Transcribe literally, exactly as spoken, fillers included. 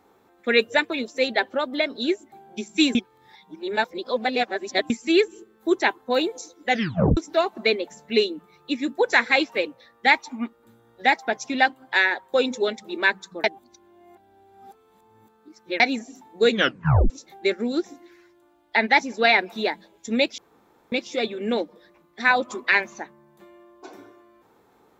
For example, you say the problem is disease. Disease, put a point, that stop, then explain. If you put a hyphen, that that particular uh, point won't be marked correct. That is going to the rules, and that is why I'm here, to make make sure you know how to answer.